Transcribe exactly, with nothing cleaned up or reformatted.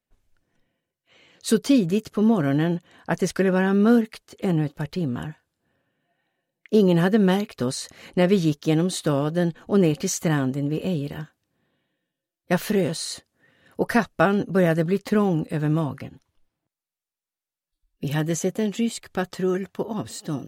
Så tidigt på morgonen att det skulle vara mörkt ännu ett par timmar. Ingen hade märkt oss när vi gick genom staden och ner till stranden vid Eira. Jag frös och kappan började bli trång över magen. Vi hade sett en rysk patrull på avstånd.